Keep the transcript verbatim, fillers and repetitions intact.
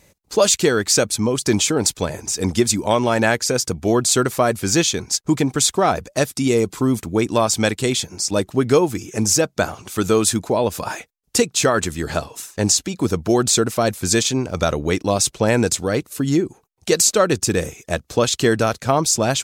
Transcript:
PlushCare accepts most insurance plans and gives you online access to board-certified physicians who can prescribe F D A-approved weight loss medications like Wegovy and Zepbound for those who qualify. Take charge of your health and speak with a board-certified physician about a weight loss plan that's right for you. Get started today at plushcare.com slash